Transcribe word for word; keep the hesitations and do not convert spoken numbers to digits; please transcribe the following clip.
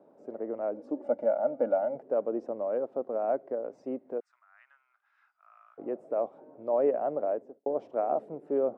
den regionalen Zugverkehr anbelangt, aber dieser neue Vertrag sieht zum einen jetzt auch neue Anreize vor, Strafen für